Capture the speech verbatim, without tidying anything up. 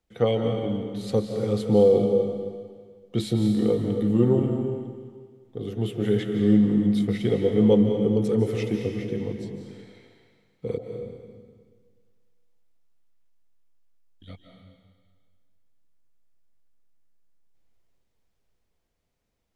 kam und es hat erstmal ein bisschen an Gewöhnung. Also ich muss mich echt gewöhnen, um ihn zu verstehen, aber wenn man, wenn man es einmal versteht, dann versteht man es. Äh, ja.